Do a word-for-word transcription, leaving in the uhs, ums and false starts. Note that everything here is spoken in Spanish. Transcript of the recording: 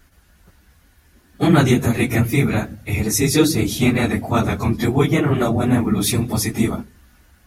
Una dieta rica en fibra, ejercicios e higiene adecuada contribuyen a una buena evolución positiva.